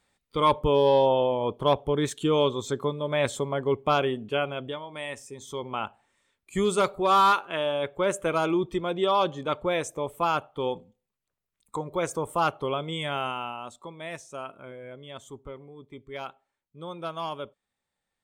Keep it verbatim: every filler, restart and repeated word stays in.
troppo, troppo rischioso secondo me, insomma gol pari già ne abbiamo messi, insomma chiusa qua, eh, questa era l'ultima di oggi. Da questo ho fatto con questo ho fatto la mia scommessa, eh, la mia super multipla non da nove